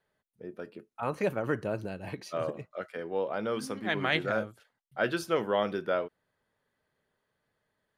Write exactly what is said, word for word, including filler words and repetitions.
Maybe like if I don't think I've ever done that actually. Oh, okay. Well, I know some people I who might do that. have. I just know Ron did that.